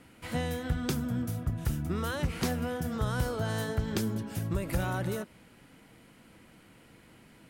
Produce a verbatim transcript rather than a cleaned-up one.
My heaven, my land, my guardian.